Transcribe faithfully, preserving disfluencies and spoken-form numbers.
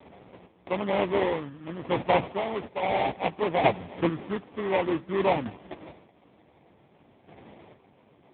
Como não houve manifestação, está aprovado. Solicito a leitura.